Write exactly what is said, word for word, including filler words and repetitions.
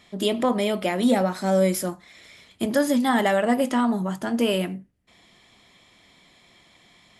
Un tiempo medio que había bajado eso. Entonces, nada, la verdad que estábamos bastante